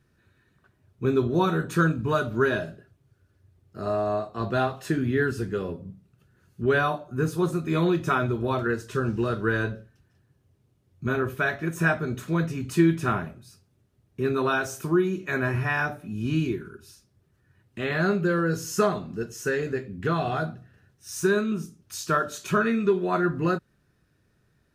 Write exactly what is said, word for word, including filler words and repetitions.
When the water turned blood red uh, about two years ago, well, this wasn't the only time the water has turned blood red. Matter of fact, it's happened twenty-two times in the last three and a half years. And there is some that say that God sends, starts turning the water blood